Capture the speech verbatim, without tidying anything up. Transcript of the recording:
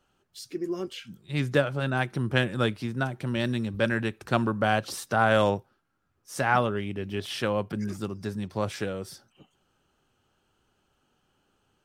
Just give me lunch. He's definitely not compa- like he's not commanding a Benedict Cumberbatch style salary to just show up in these little Disney Plus shows.